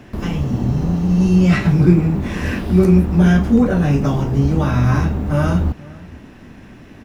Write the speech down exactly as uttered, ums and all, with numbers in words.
ไอ้เนี่ยมึงมึงมาพูดอะไรตอนนี้วะฮะ